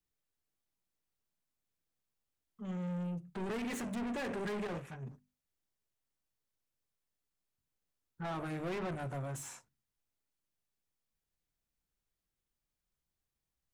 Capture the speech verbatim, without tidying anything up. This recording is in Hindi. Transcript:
हम्म, तोरई की सब्जी पता है, तोरई के बर्तन। हाँ भाई, वही बना था बस।